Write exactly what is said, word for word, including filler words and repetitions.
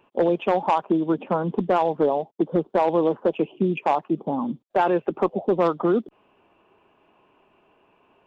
O H L hockey returned to Belleville because Belleville is such a huge hockey town. That is the purpose of our group.